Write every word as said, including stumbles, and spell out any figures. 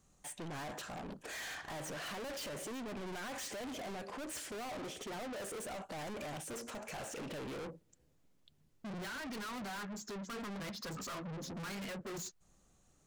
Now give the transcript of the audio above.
Personaltraum. Also hallo Jessie, wenn du magst, stell dich einmal kurz vor und ich glaube, es ist auch dein erstes Podcast-Interview. Ja, genau, da hast du vollkommen recht. Das ist auch mein erstes